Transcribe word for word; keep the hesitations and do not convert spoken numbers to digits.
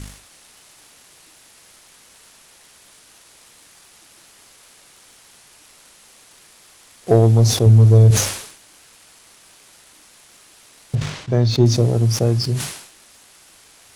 Olması olmalı, evet. Ben şey çalarım sadece.